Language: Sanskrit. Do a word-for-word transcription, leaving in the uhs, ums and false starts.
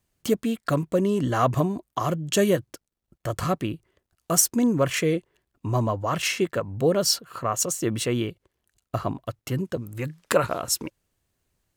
यद्यपि कम्पनी लाभम् आर्जयत् तथापि अस्मिन् वर्षे मम वार्षिक-बोनस् ह्रासस्य विषये अहम् अत्यन्तं व्यग्रः अस्मि।